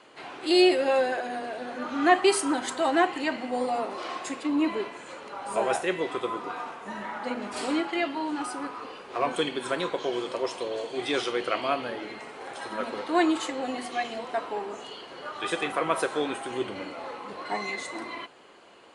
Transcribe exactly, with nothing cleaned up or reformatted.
И э, написано, что она требовала чуть ли не выкуп. А у вас требовал кто-то выкуп? Да никто не требовал у нас выкуп. А вам кто-нибудь звонил по поводу того, что удерживает Романа и что-то такое? Никто ничего не звонил такого. То есть эта информация полностью выдумана? Да, конечно.